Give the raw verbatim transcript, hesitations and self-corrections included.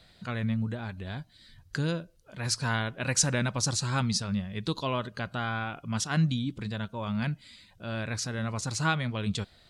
kalian yang udah ada ke reksadana pasar saham misalnya. Itu kalau kata Mas Andi perencana keuangan, reksadana pasar saham yang paling cocok.